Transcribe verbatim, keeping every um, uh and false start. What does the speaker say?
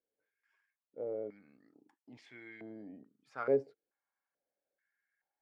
Hem, il se ça reste